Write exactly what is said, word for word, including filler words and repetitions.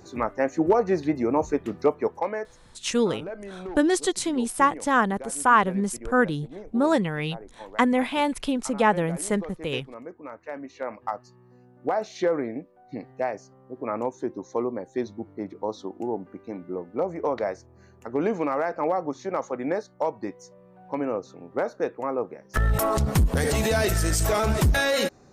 Matin. If you watch this video, don't forget to drop your comments. Truly. But Mister Toomey sat down at the side of Miss Purdy, millinery, and their hands came together in sympathy. While sharing, guys, you can not fail to follow my Facebook page also, Urom Pikin Blog. Love you all, guys. I go leave on a right and we'll go soon for the next update coming out soon. Respect, one love, guys. Nigeria is a scam. Hey.